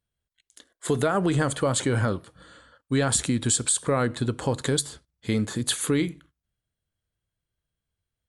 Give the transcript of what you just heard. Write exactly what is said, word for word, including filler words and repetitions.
For that, we have to ask your help. We ask you to subscribe to the podcast. Hint, it's free.